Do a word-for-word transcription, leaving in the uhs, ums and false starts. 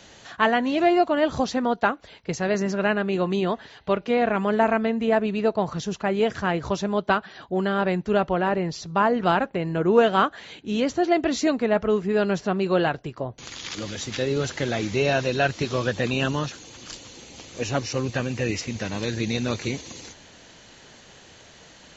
A la nieve ha ido con él José Mota, que sabes es gran amigo mío, porque Ramón Larramendi ha vivido con Jesús Calleja y José Mota una aventura polar en Svalbard, en Noruega, y esta es la impresión que le ha producido a nuestro amigo el Ártico. Lo que sí te digo es que la idea del Ártico que teníamos es absolutamente distinta. Una vez viniendo aquí,